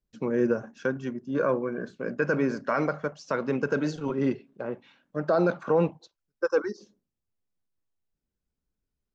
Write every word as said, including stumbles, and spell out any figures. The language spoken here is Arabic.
اسمه ايه ده، شات جي بي تي او اسمه الداتابيز، انت عندك فيها بتستخدم داتابيز وايه يعني؟ وانت عندك فرونت داتابيز.